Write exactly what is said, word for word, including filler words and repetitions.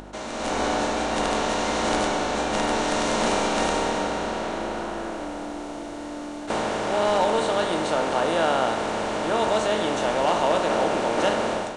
啊！我都想喺現場睇啊！如果我嗰時喺現場嘅話，後一定係好唔同啫。